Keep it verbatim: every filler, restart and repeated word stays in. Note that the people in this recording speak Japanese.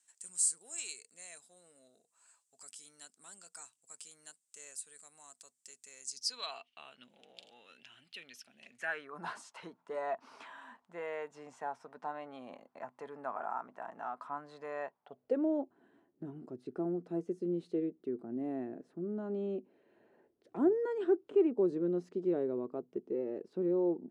でもすごいね本をお書きにな漫画かお書きになってそれがまあ当たっていて実はあのなんていうんですかね財を成していてで人生遊ぶためにやってるんだからみたいな感じでとってもなんか時間を大切にしてるっていうかねそんなにあんなにはっきりこう自分の好き嫌いが分かっててそれを